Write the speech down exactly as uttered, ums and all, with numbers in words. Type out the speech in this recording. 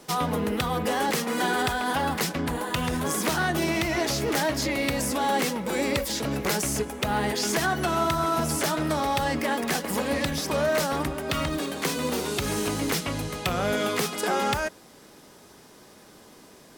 Много вина. Звонишь в ночи своим бывшим, просыпаешься вновь со мной, как так вышло.